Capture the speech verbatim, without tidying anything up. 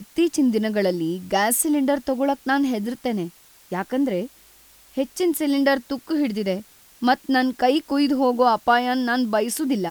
ಇತ್ತೀಚಿನ್ ದಿನಗಳಲ್ಲಿ gas cylinder ತಗೊಳಕ್ ನಾನ್ ಹೆದರ್ತ್ತೇನೆ ಯಾಕಂದ್ರೆ ಹೆಚ್ಚಿನ್ ಸಿಲಿಂಡರ್ ತುಕ್ಕು ಹಿಡ್ದಿದೆ ಮತ್ ನನ್ ಕೈ ಕುಯ್ದು ಹೋಗೋ ಅಪಾಯನ್ ನಾನ್ ಬಯಸುದಿಲ್ಲ.